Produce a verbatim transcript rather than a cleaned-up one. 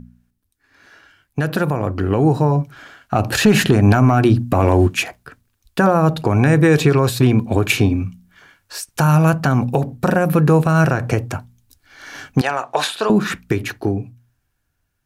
Netrvalo dlouho a přišli na malý palouček. Telátko nevěřilo svým očím. Stála tam opravdová raketa. Měla ostrou špičku